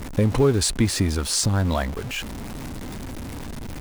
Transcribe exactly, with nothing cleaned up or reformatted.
They employed a species of sign language.